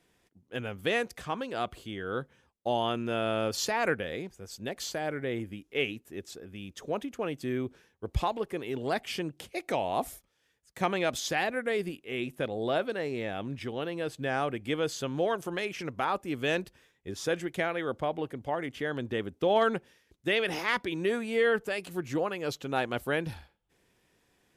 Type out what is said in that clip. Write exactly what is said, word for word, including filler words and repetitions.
an event coming up here on uh, Saturday. That's next Saturday, the eighth. It's the twenty twenty-two Republican election kickoff. It's coming up Saturday, the eighth at eleven a.m. Joining us now to give us some more information about the event is Sedgwick County Republican Party Chairman David Thorne. David, Happy New Year. Thank you for joining us tonight, my friend.